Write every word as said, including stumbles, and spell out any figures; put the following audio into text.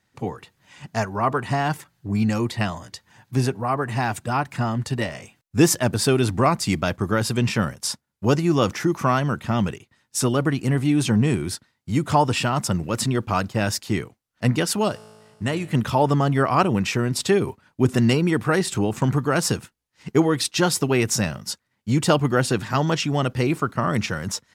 At Robert Half, we know talent. Visit robert half dot com today. This episode is brought to you by Progressive Insurance. Whether you love true crime or comedy, celebrity interviews or news, you call the shots on what's in your podcast queue. And guess what? Now you can call them on your auto insurance too with the Name Your Price tool from Progressive. It works just the way it sounds. You tell Progressive how much you want to pay for car insurance,